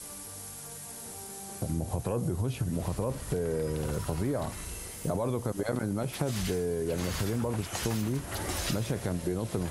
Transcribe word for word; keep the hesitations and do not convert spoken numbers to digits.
المخاطرات بيخش في مخاطرات فظيعه. يعني برضه كان بيعمل مشهد، يعني مشهدين برضه شفتهم ليه. مشهد كان بينط من